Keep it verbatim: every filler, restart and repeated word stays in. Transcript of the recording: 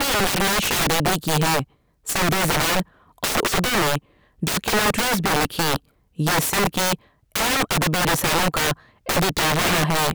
اس میں شاعری کی ہے، سندھی زبان اور اردو میں ڈاکیومنٹریز بھی لکھی۔ یہ سندھ کی اہم ادبی رسالوں کا ایڈیٹر رہا ہے۔